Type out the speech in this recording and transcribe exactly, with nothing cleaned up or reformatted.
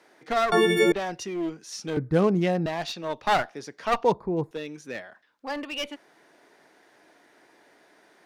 The car will go down to Snowdonia National Park. There's a couple cool things there. When do we get to...